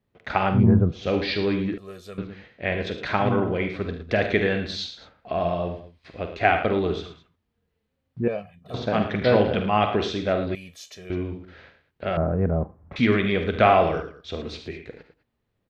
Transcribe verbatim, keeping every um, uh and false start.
communism, socialism, and it's a counterweight for the decadence of uh, capitalism. Yeah, okay. Uncontrolled okay. democracy that leads to, uh, you know, tyranny of the dollar, so to speak.